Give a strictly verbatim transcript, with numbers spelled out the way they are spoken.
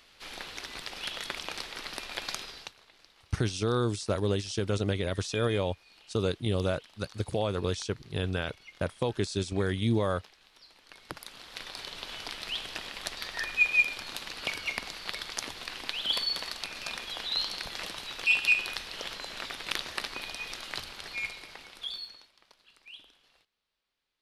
preserves that relationship, doesn't make it adversarial, so that, you know, that, that the quality of the relationship and that, that focus is where you are